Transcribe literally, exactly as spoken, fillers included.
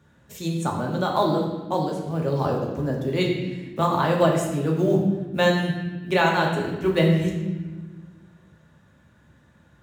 fint sammen, men alle, alle forhold har jo opp- og nedturer. Men han er jo bare snill og god. Men greien er at problemet mitt